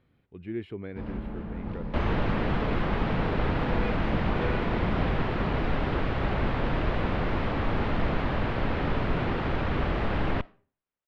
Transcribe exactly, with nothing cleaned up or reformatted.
Well, judicial managers for bankruptcy.